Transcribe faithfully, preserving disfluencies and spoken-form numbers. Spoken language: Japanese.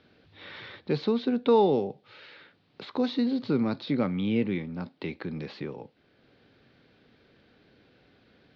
で、そうすると、少しずつ街が見えるようになっていくんですよ。